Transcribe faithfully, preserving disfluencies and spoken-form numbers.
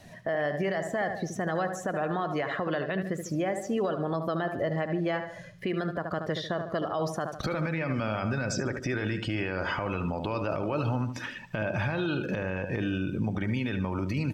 دراسات في السنوات السبع الماضية حول العنف السياسي والمنظمات الإرهابية في منطقة الشرق الأوسط. دكتورة مريم، عندنا أسئلة كثيرة ليكي حول الموضوع ده. أولهم، هل المجرمين المولودين